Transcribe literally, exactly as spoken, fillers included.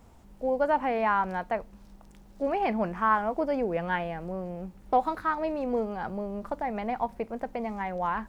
กูก็จะพยายามนะแต่กูไม่เห็นหนทางแล้วกูจะอยู่ยังไงอ่ะมึงโต๊ะข้างๆไม่มีมึงอ่ะมึงเข้าใจไหมในออฟฟิศมันจะเป็นยังไงวะ